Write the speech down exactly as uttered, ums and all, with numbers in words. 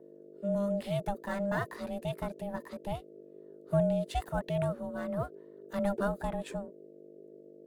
મોંઘી દુકાનમાં ખરીદી કરતી વખતે હું નીચી કોટીનો હોવાનો અનુભવ કરું છું.